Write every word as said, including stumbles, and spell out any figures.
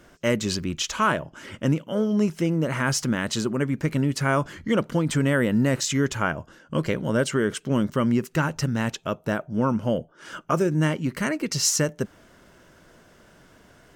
edges of each tile. And the only thing that has to match is that whenever you pick a new tile, you're going to point to an area next to your tile. Okay, well, that's where you're exploring from. You've got to match up that wormhole. Other than that, you kind of get to set the